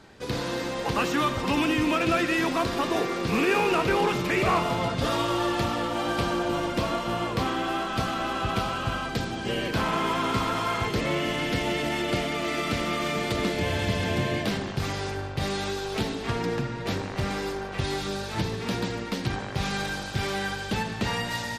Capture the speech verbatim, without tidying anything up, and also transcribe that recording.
私は子供に生まれないでよかったと胸をなで下ろしています。